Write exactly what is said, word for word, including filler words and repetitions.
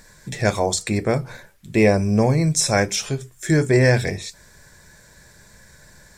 Herausgeber der Neuen Zeitschrift für Wehrrecht.